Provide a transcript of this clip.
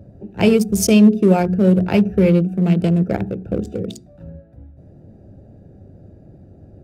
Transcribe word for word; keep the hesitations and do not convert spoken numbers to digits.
I used the same Q R code I created for my demographic posters.